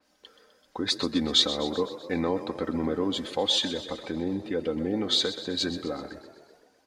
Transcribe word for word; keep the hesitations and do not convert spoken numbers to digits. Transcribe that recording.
Questo dinosauro è noto per numerosi fossili appartenenti ad almeno sette esemplari.